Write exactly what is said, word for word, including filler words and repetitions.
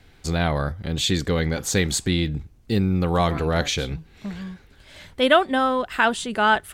an hour, and she's going that same speed in the wrong, wrong direction. direction. Mm-hmm. They don't know how she got